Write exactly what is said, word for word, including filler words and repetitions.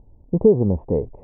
It is a mistake.